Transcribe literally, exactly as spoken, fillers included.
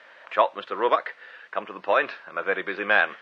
Chop, Mister Roebuck. Come to the point. I'm a very busy man.